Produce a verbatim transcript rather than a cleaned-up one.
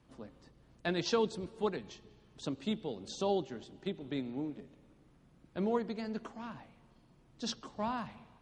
conflict. And they showed some footage, some people and soldiers and people being wounded. And Maury began to cry. Just cry.